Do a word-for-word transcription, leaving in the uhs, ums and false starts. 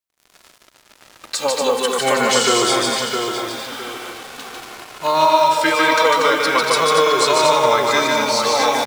Top left corner shows. Oh, feeling coming back to my toes. Oh my goodness.